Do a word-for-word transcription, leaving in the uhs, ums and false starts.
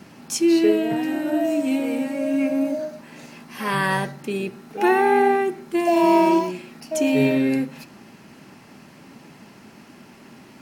to you. Happy birthday, dear